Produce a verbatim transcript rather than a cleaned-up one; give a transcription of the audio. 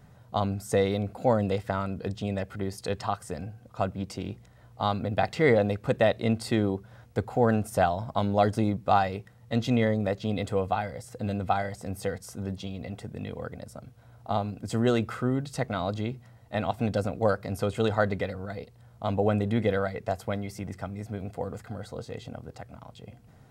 Um, say in corn, they found a gene that produced a toxin called B T um, in bacteria, and they put that into the corn cell, um, largely by engineering that gene into a virus, and then the virus inserts the gene into the new organism. Um, it's a really crude technology, and often it doesn't work, and so it's really hard to get it right. Um, but when they do get it right, that's when you see these companies moving forward with commercialization of the technology.